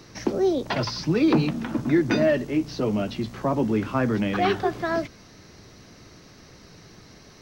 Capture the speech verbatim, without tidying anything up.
Asleep. Asleep? Your dad ate so much, he's probably hibernating. Grandpa fell